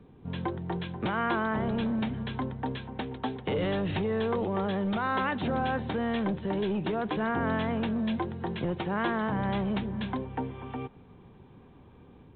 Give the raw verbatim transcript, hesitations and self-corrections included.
mine. If you want my trust, then take your time, your time.